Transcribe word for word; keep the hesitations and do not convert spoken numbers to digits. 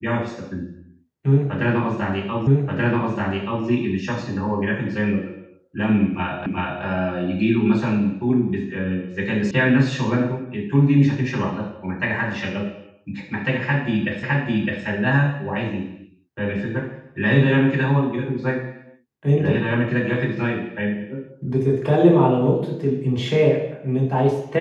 بيعرف يستخدمه. إمم. فده اللي أنا قصدي عليه، قصدي فده اللي أنا قصدي عليه، قصدي إن الشخص اللي هو graphic designer لمّا لمّا آآ ييجي له مثلًا tool بال آآ بالذكاء الاصطناعي يعمل نفس شغلانته، الtool دي مش هتمشي لوحدها ومحتاجة حد يشغّلها، محتاجة حد يدخ حد يدخّل لها هو عايز إيه، فاهم الفكرة؟ اللي هيقدر يعمل كده هو الgraphic designer، اللي أنت هيقدر يعمل كده الgraphic designer، فاهم الفكرة؟ بتتكلم على نقطة الإنشاء، إن أنت عايز